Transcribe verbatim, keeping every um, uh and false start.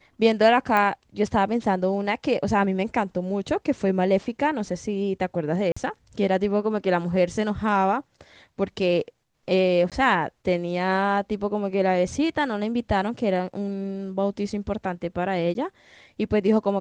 Viéndola acá, yo estaba pensando una que, o sea, a mí me encantó mucho, que fue Maléfica, no sé si te acuerdas de esa, que era tipo como que la mujer se enojaba porque, eh, o sea, tenía tipo como que la visita, no la invitaron, que era un bautizo importante para ella, y pues dijo como